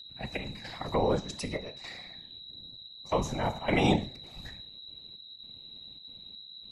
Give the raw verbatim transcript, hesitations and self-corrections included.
I think our goal is just to get it close enough. I mean,